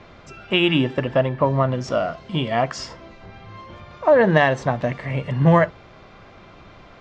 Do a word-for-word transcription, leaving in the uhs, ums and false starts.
It's eighty if the defending Pokemon is uh, E X. Other than that, it's not that great. And more